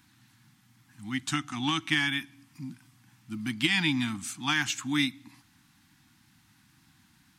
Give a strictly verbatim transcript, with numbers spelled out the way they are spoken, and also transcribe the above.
We took a look at it the beginning of last week.